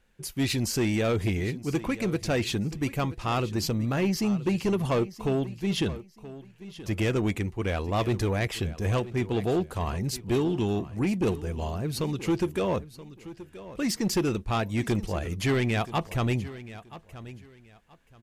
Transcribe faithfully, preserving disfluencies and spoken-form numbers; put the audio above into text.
It's Vision C E O here with a quick invitation to become part of this amazing beacon of hope called Vision. Together we can put our love into action to help people of all kinds build or rebuild their lives on the truth of God. Please consider the part you can play during our upcoming